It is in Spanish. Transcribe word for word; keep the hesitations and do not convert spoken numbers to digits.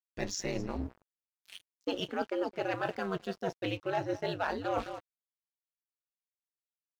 per se, ¿no? Sí, y creo que lo que remarca mucho estas películas es el valor